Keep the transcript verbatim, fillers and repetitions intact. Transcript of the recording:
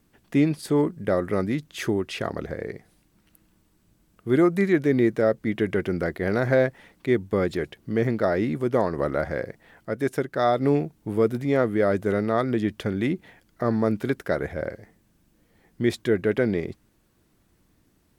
ਤਿੰਨ ਸੌ ਡਾਲਰਾਂ ਦੀ ਛੋਟ ਸ਼ਾਮਲ ਹੈ। ਵਿਰੋਧੀ ਧਿਰ ਦੇ ਨੇਤਾ ਪੀਟਰ ਡਟਨ ਦਾ ਕਹਿਣਾ ਹੈ ਕਿ ਬਜਟ ਮਹਿੰਗਾਈ ਵਧਾਉਣ ਵਾਲਾ ਹੈ ਅਤੇ ਸਰਕਾਰ ਨੂੰ ਵੱਧਦੀਆਂ ਵਿਆਜ ਦਰਾਂ ਨਾਲ ਨਜਿੱਠਣ ਲਈ ਆਮੰਤਰਿਤ ਕਰ ਰਿਹਾ ਹੈ। ਮਿਸਟਰ ਡਟਨ ਨੇ